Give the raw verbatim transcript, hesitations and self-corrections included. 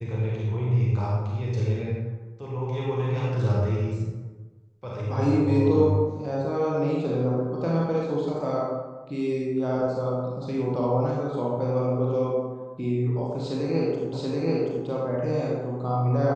करने की कोई नहीं, काम किए चले गए, तो लोग ये बोलेंगे हम तो जानते ही नहीं, पता ही नहीं भाई ये तो हमको। ऐसा नहीं चलेगा भाई। पता है मैं पहले सोचता था कि यार ऐसा कितना सही होता होगा ना, ऐसा सॉफ्टवेयर वालों का जॉब, कि ऑफिस चले गए, चुप चले गए, चुपचाप बैठे हैं, जो काम मिला है